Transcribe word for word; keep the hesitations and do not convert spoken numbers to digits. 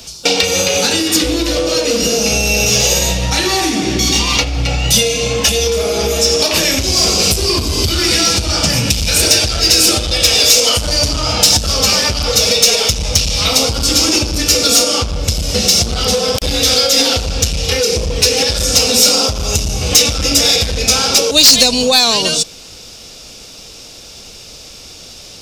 Wish them well.